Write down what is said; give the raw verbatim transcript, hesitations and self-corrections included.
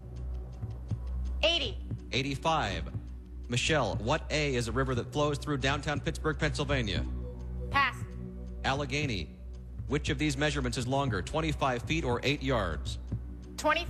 eighty. eighty-five. Michelle, what A is a river that flows through downtown Pittsburgh, Pennsylvania? Pass. Allegheny. Which of these measurements is longer, twenty-five feet or eight yards? twenty.